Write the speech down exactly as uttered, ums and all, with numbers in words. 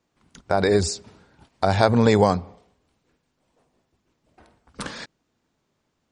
That is a heavenly one.